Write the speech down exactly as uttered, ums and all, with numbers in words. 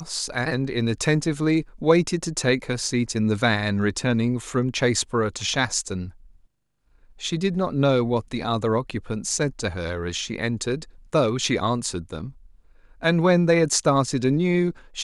and inattentively waited to take her seat in the van returning from Chaseborough to Shaston. She did not know what the other occupants said to her as she entered, though she answered them, and when they had started anew, she